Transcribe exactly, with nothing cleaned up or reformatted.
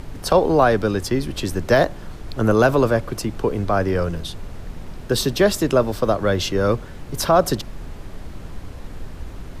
total liabilities, which is the debt, and the level of equity put in by the owners. The suggested level for that ratio, it's hard to